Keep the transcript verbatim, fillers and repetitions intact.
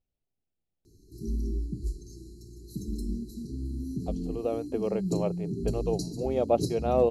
Absolutamente correcto, Martín. Te noto muy apasionado